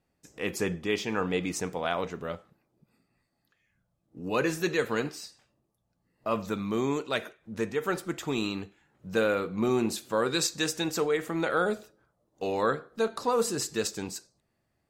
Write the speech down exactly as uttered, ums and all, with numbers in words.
it's addition or maybe simple algebra. What is the difference of the moon, like the difference between the moon's furthest distance away from the Earth or the closest distance